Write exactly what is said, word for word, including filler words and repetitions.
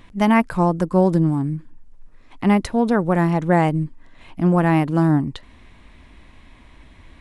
Then I called the Golden One, and I told her what I had read and what I had learned.